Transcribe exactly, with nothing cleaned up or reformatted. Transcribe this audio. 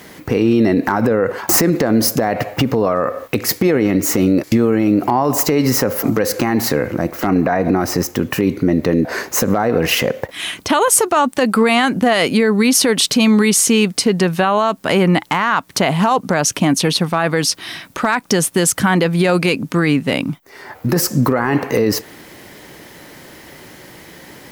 pain and other symptoms that people are experiencing during all stages of breast cancer, like from diagnosis to treatment and survivorship. Tell us about the grant that your research team received to develop an app to help breast cancer survivors practice this kind of yogic breathing. This grant is